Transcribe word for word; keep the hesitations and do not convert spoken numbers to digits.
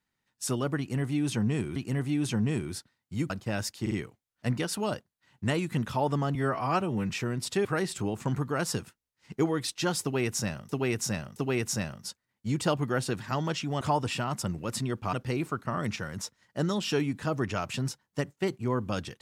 Celebrity interviews or news, interviews or news, you podcast Q. And guess what? Now you can call them on your auto insurance too. Price Tool from Progressive. It works just the way it sounds, the way it sounds, the way it sounds. You tell Progressive how much you want to call the shots on what's in your pot to pay for car insurance, and they'll show you coverage options that fit your budget.